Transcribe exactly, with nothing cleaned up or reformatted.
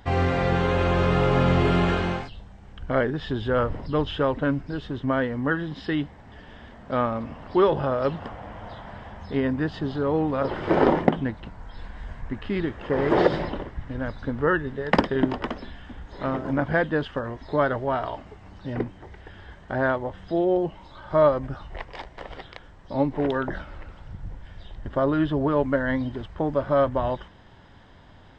Hi, this is uh, Bill Shelton. This is my emergency um, wheel hub, and this is the old uh, Nikita case, and I've converted it to, uh, and I've had this for quite a while, and I have a full hub on board. If I lose a wheel bearing, just pull the hub off,